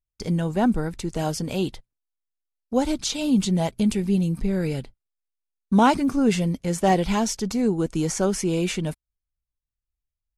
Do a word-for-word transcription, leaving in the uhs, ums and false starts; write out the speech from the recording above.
in November of two thousand eight. What had changed in that intervening period? My conclusion is that it has to do with the association of